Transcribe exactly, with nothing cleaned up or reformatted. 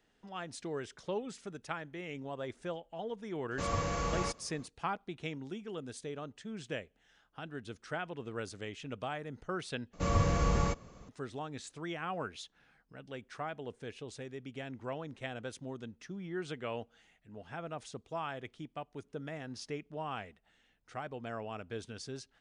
Online store is closed for the time being while they fill all of the orders placed since pot became legal in the state on Tuesday. Hundreds have traveled to the reservation to buy it in person for as long as three hours. Red Lake tribal officials say they began growing cannabis more than two years ago and will have enough supply to keep up with demand statewide. Tribal marijuana businesses